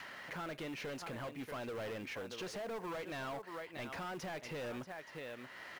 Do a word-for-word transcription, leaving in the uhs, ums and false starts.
Conic Insurance can help you find the right insurance. Just head over right now and contact him